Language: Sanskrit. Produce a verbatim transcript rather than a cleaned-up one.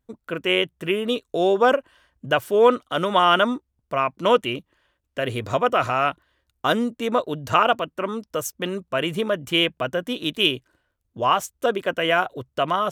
कृते त्रीणि ओवर् द फोन् अनुमानं प्राप्नोति तर्हि भवतः अन्तिम उद्धारपत्रं तस्मिन् परिधिमध्ये पतति इति वास्तविकतया उत्तमा